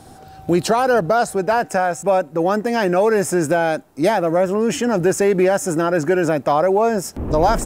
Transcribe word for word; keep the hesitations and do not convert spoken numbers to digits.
We tried our best with that test, but the one thing I noticed is that, yeah, the resolution of this A B S is not as good as I thought it was. The left